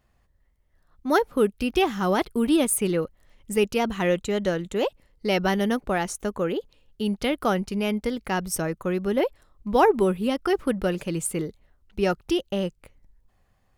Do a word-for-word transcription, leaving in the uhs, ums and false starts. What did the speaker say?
মই ফূৰ্তিতে হাৱাত উৰি আছিলো যেতিয়া ভাৰতীয় দলটোৱে লেবাননক পৰাস্ত কৰি ইণ্টাৰকণ্টিনেণ্টেল কাপ জয় কৰিবলৈ বৰ বঢ়িয়াকৈ ফুটবল খেলিছিল। ব্যক্তি এক